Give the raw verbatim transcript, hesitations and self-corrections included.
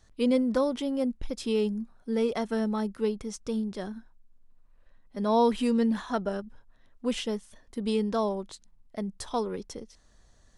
In indulging and pitying lay ever my greatest danger, and all human hubbub wisheth to be indulged and tolerated.